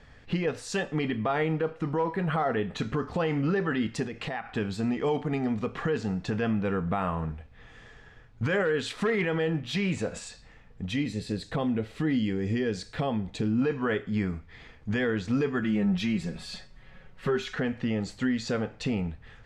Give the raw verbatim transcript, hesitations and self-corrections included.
He hath sent me to bind up the broken-hearted, to proclaim liberty to the captives, and the opening of the prison to them that are bound. There is freedom in Jesus. Jesus has come to free you. He has come to liberate you. There is liberty in Jesus. First Corinthians three seventeen.